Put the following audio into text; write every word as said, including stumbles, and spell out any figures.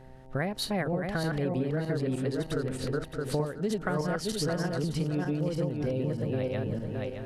Perhaps more time may be necessary for this purpose, for this process does not continue during the day and the night.